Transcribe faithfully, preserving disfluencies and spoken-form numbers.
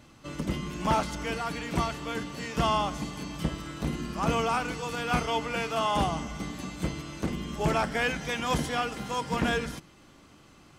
Más que lágrimas vertidas a lo largo de la Robleda por aquel que no se alzó con el